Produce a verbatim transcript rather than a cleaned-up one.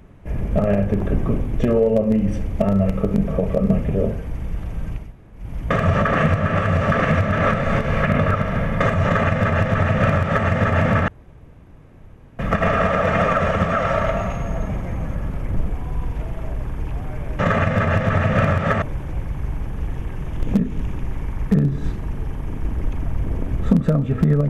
I had to do all of these and I couldn't cover Michael Hill. Sometimes you feel like